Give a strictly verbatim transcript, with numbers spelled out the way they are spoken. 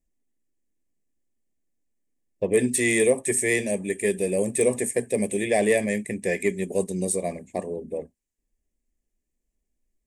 طب انتي رحتي فين قبل كده؟ لو انتي رحتي في حتة ما تقولي لي عليها، ما يمكن تعجبني بغض النظر عن الحر والبرد.